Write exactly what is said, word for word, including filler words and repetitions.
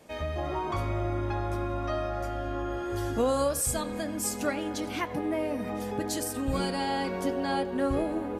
Oh, something strange had happened there, but just what I did not know